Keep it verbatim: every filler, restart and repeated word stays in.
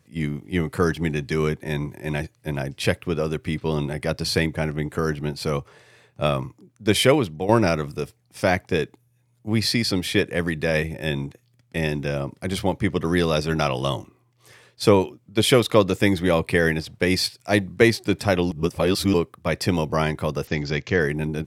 you you encouraged me to do it, and and I and I checked with other people, and I got the same kind of encouragement. So um, the show was born out of the fact that we see some shit every day, and and um, I just want people to realize they're not alone. So the show's called The Things We All Carry, and it's based. I based the title with a book by Tim O'Brien called The Things They Carried, and the,